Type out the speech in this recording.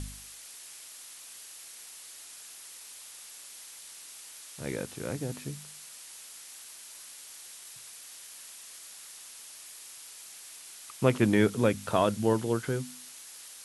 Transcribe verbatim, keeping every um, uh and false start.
I got you, I got you. Like the new, like C O D World War Two?